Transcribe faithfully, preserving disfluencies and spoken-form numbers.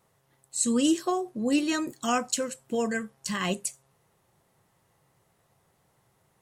Su hijo William Arthur Porter Tate